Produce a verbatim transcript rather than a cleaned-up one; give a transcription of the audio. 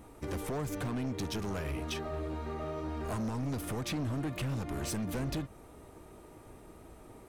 The forthcoming digital age. Among the fourteen hundred calibers invented